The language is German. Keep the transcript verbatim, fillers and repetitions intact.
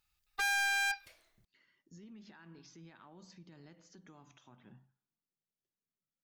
Sieh mich an, ich sehe aus wie der letzte Dorftrottel.